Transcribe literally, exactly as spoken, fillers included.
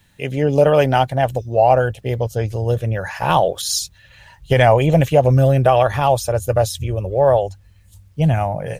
if you're literally not going to have the water to be able to live in your house, you know, even if you have a million dollar house that has the best view in the world, you know,